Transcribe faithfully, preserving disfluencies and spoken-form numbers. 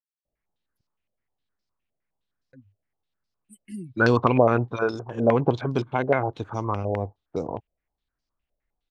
أيوه طالما أنت ال لو أنت بتحب الحاجة هتفهمها وهت